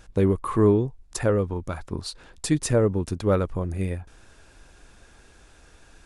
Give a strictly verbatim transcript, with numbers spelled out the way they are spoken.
They were cruel, terrible battles, too terrible to dwell upon here.